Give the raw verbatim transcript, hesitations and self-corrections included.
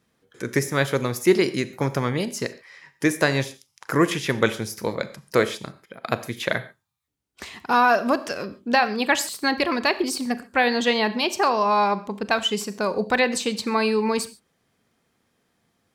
Ты ты снимаешь в одном стиле, и в каком-то моменте ты станешь круче, чем большинство в этом. Точно, отвечаю. А, вот, э, да, мне кажется, что на первом этапе, действительно, как правильно Женя отметил, а, попытавшись это упорядочить мою, мой